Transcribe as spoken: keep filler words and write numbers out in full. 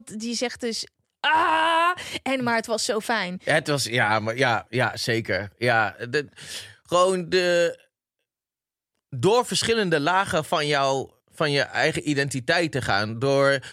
die zegt dus... Ah! En maar het was zo fijn. Ja, het was, ja, maar ja, ja zeker. Ja, de, gewoon de... Door verschillende lagen van jou... van je eigen identiteit te gaan. Door